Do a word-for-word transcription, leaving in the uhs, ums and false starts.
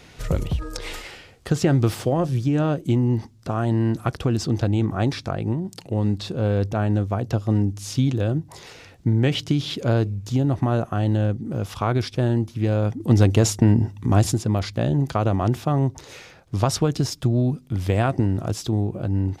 Ich freue mich. Christian, bevor wir in dein aktuelles Unternehmen einsteigen und äh, deine weiteren Ziele, möchte ich äh, dir nochmal eine äh, Frage stellen, die wir unseren Gästen meistens immer stellen, gerade am Anfang. Was wolltest du werden, als du ein